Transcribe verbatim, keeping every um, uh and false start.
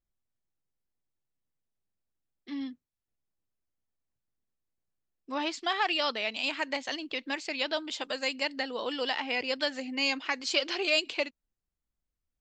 امم. وهي اسمها رياضة، يعني أي حد هيسألني أنت بتمارسي رياضة مش هبقى زي جردل وأقول له لا هي رياضة ذهنية محدش يقدر ينكر.